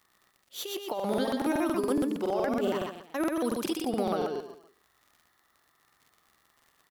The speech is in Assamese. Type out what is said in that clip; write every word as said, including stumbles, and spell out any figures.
সেই কমলাবোৰৰ গুণ বৰ বেয়া আৰু অতি কোমল